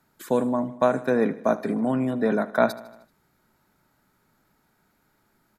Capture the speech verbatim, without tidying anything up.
forman parte del patrimonio de la casa.